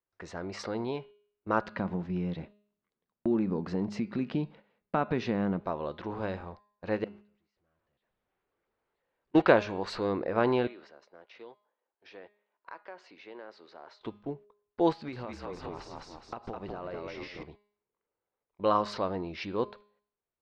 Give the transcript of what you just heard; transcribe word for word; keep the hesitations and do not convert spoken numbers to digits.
K zamyslenie Matka vo viere. Úryvok z encykliky pápeža Jána Pavla druhého. Redemptoris Mater. Lukáš vo svojom evanjeliu zaznačil, že akási žena zo zástupu pozdvihla svoj hlas a povedala Ježišovi: Blahoslavený život,